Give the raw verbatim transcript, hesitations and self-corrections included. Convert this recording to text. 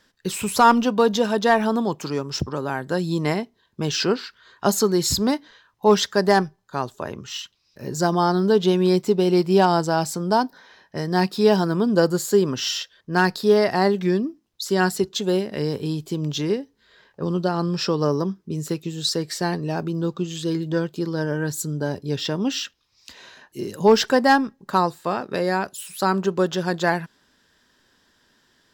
E, Susamcı bacı Hacer Hanım oturuyormuş buralarda, yine meşhur. Asıl ismi Hoşkadem Kalfa'ymış. E, zamanında cemiyeti belediye azasından e, Nakiye Hanım'ın dadısıymış. Nakiye Ergün siyasetçi ve e, eğitimci. E, onu da anmış olalım. bin sekiz yüz seksen ile bin dokuz yüz elli dört yıllar arasında yaşamış. E, Hoşkadem Kalfa veya Susamcı bacı Hacer